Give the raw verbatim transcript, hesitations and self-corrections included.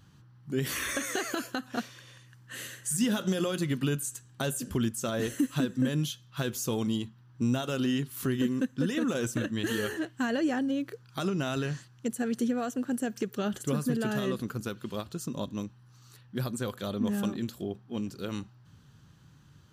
Nee. Sie hat mehr Leute geblitzt als die Polizei. Halb Mensch, halb Sony. Natalie frigging Lebler ist mit mir hier. Hallo Yannick. Hallo Nale. Jetzt habe ich dich aber aus dem Konzept gebracht. Das du hast mich leid. total aus dem Konzept gebracht, das ist in Ordnung. Wir hatten es ja auch gerade noch ja. von Intro und ähm,